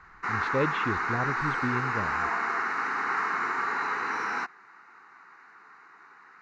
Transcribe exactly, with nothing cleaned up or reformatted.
Instead, she is glad of his being gone.